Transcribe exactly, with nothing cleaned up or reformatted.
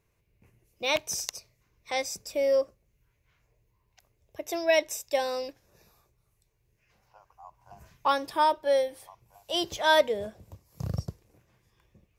Next has to put some redstone on top of each other.